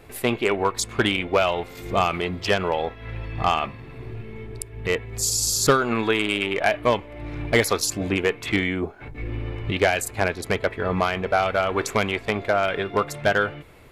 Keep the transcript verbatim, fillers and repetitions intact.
think it works pretty well um, in general. Um, it's certainly, I, well, I guess I'll just leave it to you, you guys to kind of just make up your own mind about uh, which one you think uh, it works better.